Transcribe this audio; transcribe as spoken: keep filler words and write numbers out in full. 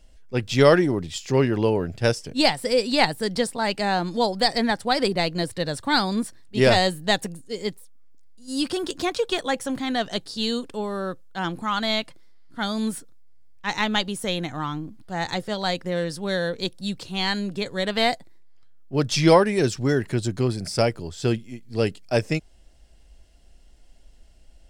Like Giardia would destroy your lower intestine. Yes, it, yes, just like um, well, that, and that's why they diagnosed it as Crohn's because yeah. that's it's you can get, can't you get like some kind of acute or um, chronic Crohn's? I, I might be saying it wrong, but I feel like there's where it, you can get rid of it. Well, Giardia is weird because it goes in cycles. So, you, like, I think